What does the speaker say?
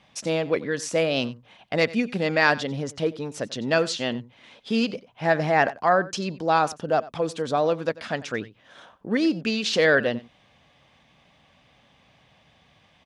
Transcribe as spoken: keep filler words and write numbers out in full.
understand what you're saying. And if you can imagine his taking such a notion, he'd have had R T Bloss put up posters all over the country. Read B. Sheridan.